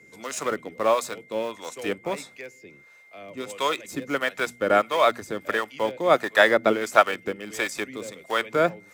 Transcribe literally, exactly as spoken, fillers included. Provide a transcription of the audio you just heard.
muy sobrecomprados en todos los tiempos. Yo estoy simplemente esperando a que se enfríe un poco, a que caiga tal vez a veinte mil seiscientos cincuenta